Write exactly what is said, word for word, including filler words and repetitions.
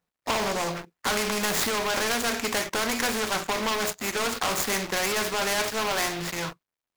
Obro, eliminació barreres arquitectòniques i reforma bastidors al Centre, Illes Balears de València.